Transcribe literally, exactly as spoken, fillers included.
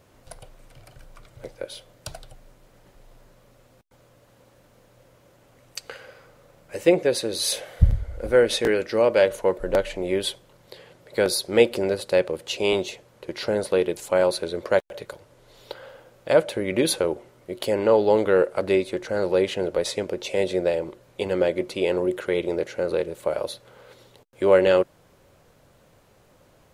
like this. I think this is a very serious drawback for production use, because making this type of change to translated files is impractical. After you do so, you can no longer update your translations by simply changing them in Omega T and recreating the translated files. You are now